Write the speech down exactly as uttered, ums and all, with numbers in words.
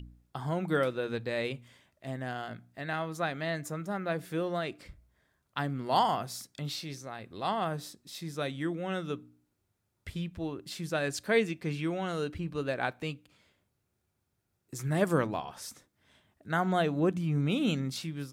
a homegirl the other day, and um, and I was like, man, sometimes I feel like I'm lost. And she's like, lost? She's like, you're one of the people. She's like, it's crazy because you're one of the people that I think is never lost. And I'm like, what do you mean? And she was